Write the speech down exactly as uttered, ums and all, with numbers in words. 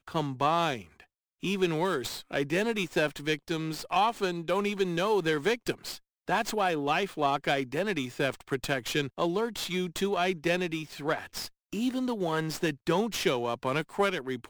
combined. Even worse, identity theft victims often don't even know they're victims. That's why LifeLock Identity Theft Protection alerts you to identity threats, even the ones that don't show up on a credit report.